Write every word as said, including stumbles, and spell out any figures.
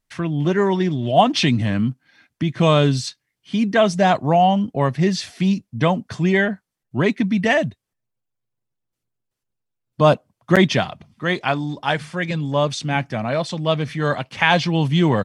for literally launching him because he does that wrong, or if his feet don't clear, Rey could be dead. But great job. Great. I, I friggin' love SmackDown. I also love if you're a casual viewer